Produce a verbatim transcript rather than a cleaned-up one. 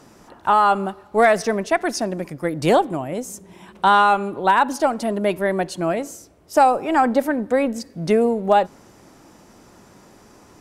Um, whereas German Shepherds tend to make a great deal of noise. Um, Labs don't tend to make very much noise. So, you know, different breeds do what